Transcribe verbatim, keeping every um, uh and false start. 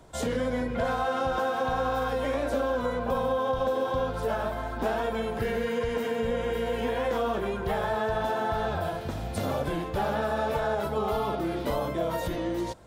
주는 나의 좋은 목자, 나는 그의 어린 양, 저를 따라 몸을 먹여주시